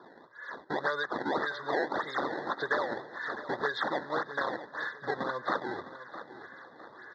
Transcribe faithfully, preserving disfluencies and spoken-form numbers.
We know that He is walking today because He would not belong to you.